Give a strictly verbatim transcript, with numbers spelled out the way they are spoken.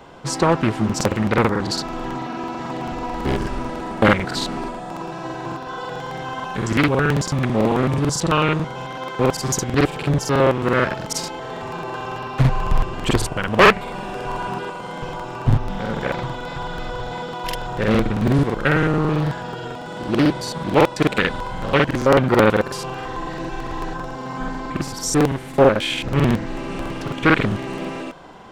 stop you from such endeavors. Thanks. Have you learned some more in this time? What's the significance of that? Just my mark? Okay. Yeah, you can move around. Loot, lock ticket. I like design graphics. Piece of silver flesh. Mmm. Chicken.